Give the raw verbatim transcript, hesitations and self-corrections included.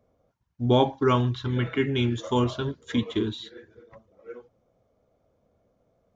Bob Brown submitted names for some features.